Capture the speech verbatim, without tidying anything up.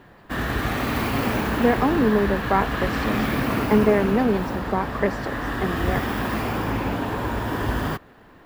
They're only made of rock crystals, and there are millions of rock crystals in the earth.